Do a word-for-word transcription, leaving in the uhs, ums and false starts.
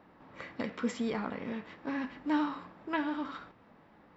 like pussy out like uh uh no no